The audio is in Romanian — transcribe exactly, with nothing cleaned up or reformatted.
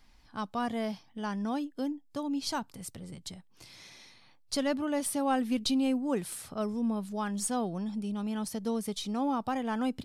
apare la noi în două mii șaptesprezece. Celebrul eseu al Virginiei Woolf, A Room of One's Own, din o mie nouă sute douăzeci și nouă, apare la noi